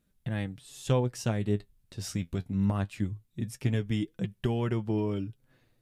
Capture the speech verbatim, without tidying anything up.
And I am so excited to sleep with Machu. It's gonna be adorable.